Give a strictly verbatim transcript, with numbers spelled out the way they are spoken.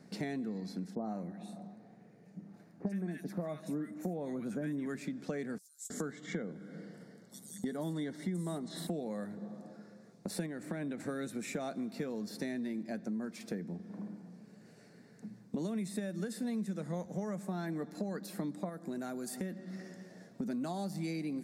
candles and flowers. Ten minutes across Route four was a venue where she'd played her first show. Yet only a few months before, a singer friend of hers was shot and killed standing at the merch table. Maloney said, listening to the horrifying reports from Parkland, I was hit with a nauseating